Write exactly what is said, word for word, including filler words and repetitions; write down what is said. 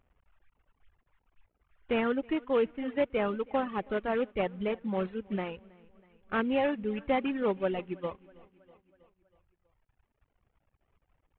তেওঁলোকে কৈছিল যে তেওঁলোকৰ হাতত আৰু টেবলেট মজুত নাই। আমি আৰু দুইটা দিন ৰ'ব লাগিব।